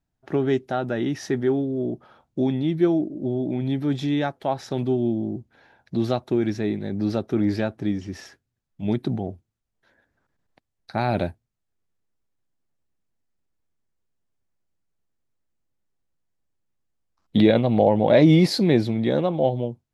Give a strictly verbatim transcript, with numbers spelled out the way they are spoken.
aproveitada aí, você vê o, o nível, o, o nível de atuação do, dos atores aí, né? Dos atores e atrizes. Muito bom. Cara, Liana Mormon. É isso mesmo, Liana Mormon.